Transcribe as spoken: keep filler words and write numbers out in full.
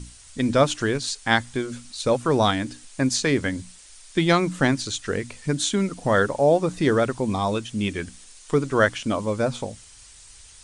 Industrious, active, self-reliant, and saving, the young Francis Drake had soon acquired all the theoretical knowledge needed for the direction of a vessel.